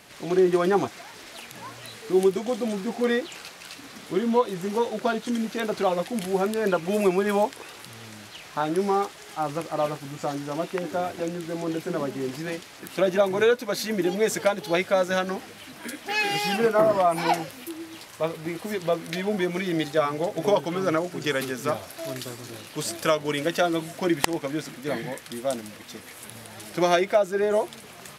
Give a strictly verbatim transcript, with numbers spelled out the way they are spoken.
umurenge wa Nyamata ni umudugudu mu byukuri urimo izi ngo uko ari cumi n'icyenda turaza kumva ubuhamya wenda bw'umwe muri bo hanyuma araza kudusangiza amateka yanyuzemo ndetse n'abagenzi be turagira ngo rero tubashimire mwese kandi tubahe ikaze hano dushimire n'aba bantu bibumbiye muri iyi miryango uko bakomeza nabo kugerageza gustragoringa cyangwa gukora ibishoboka byose kugira ngo bivane mu bukene tubahaye ikaze rero